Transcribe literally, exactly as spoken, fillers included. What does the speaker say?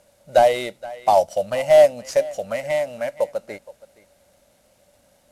ไดเป่าผมให้แห้งเช็ดผมให้แห้งไหมปกติ